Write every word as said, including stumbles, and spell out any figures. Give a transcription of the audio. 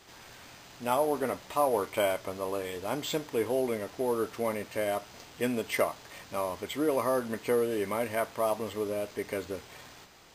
Now we're going to power tap in the lathe. I'm simply holding a quarter twenty tap in the chuck. Now if it's real hard material, you might have problems with that because the